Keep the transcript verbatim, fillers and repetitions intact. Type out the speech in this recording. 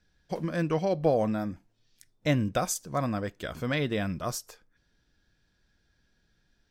ändå ha barnen endast varannan vecka. För mig är det endast.